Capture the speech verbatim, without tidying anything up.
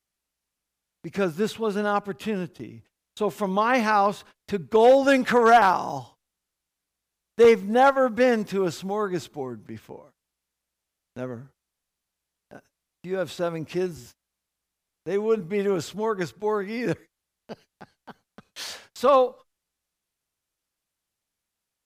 because this was an opportunity. So from my house to Golden Corral, they've never been to a smorgasbord before. Never. If you have seven kids, they wouldn't be to a smorgasbord either. So